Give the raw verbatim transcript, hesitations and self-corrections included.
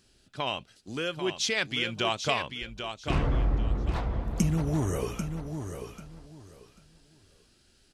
live with champion dot com. In a world, in a world